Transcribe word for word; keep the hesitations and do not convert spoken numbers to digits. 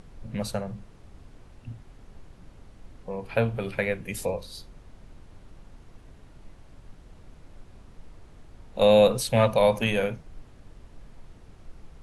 مثلا. بحب الحاجات دي خالص. اه، اسمها تقاطيع.